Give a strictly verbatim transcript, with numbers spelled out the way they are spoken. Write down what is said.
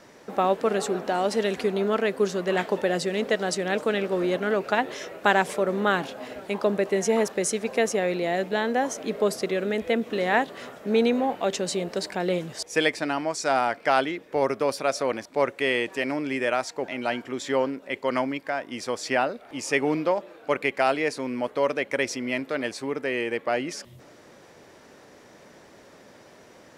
Pago por Resultados, en el que unimos recursos de la cooperación internacional con el gobierno local para formar en competencias específicas y habilidades blandas y posteriormente emplear mínimo ochocientos caleños. Seleccionamos a Cali por dos razones, porque tiene un liderazgo en la inclusión económica y social, y segundo, porque Cali es un motor de crecimiento en el sur del de país.